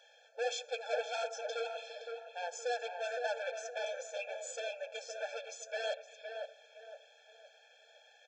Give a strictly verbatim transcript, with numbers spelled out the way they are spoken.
worshipping horizontally, uh, serving one another, experiencing and sowing the gifts of the Holy Spirit.